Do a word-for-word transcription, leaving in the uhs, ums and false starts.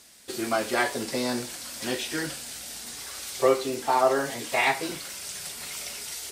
Do my Jack and Tan mixture, protein powder, and caffeine.